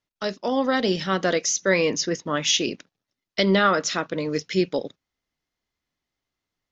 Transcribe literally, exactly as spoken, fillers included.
I've already had that experience with my sheep, and now it's happening with people.